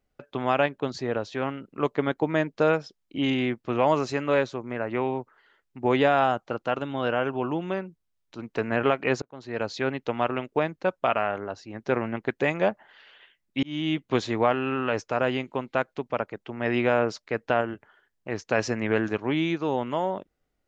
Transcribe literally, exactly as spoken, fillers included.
tomara en consideración lo que me comentas y pues vamos haciendo eso. Mira, yo voy a tratar de moderar el volumen, t- tener la- esa consideración y tomarlo en cuenta para la siguiente reunión que tenga y pues igual estar ahí en contacto para que tú me digas qué tal está ese nivel de ruido o no